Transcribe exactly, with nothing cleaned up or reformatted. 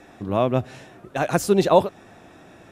bla bla. Hast du nicht auch